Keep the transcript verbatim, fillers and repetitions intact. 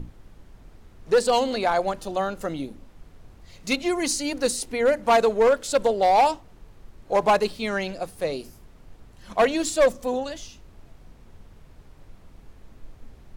This only I want to learn from you. Did you receive the Spirit by the works of the law or by the hearing of faith? Are you so foolish?